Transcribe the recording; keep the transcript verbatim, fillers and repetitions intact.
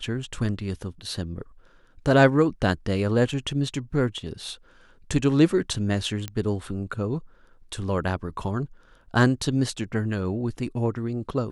lectures, twentieth of December, that I wrote that day a letter to Mister Burgess, to deliver to Messrs. Biddulph and Co., to Lord Abercorn, and to Mister Durnow with the order enclosed.